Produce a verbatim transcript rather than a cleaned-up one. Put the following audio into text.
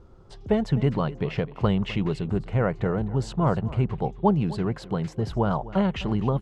Fans who did like Bishop claimed she was a good character and was smart and capable. One user explains this well. I actually love